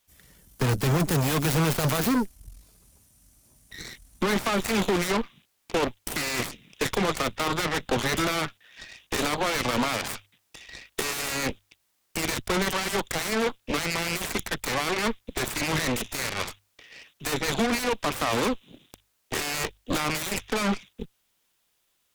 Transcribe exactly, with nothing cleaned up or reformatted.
Pero tengo entendido que eso no es tan fácil. No es fácil, Julio, porque es como tratar de recoger la, el agua derramada. Eh, y después de rayo caído, no hay más música que valga, decimos en mi tierra. Desde julio pasado, eh, la ministra